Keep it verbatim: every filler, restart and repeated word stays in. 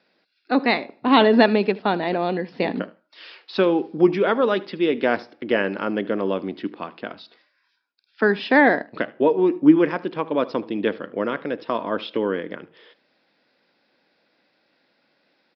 Okay. How does that make it fun? I don't understand. Okay. So would you ever like to be a guest again on the Gonna Love Me Too podcast? For sure. Okay. What would, we would have to talk about something different. We're not going to tell our story again.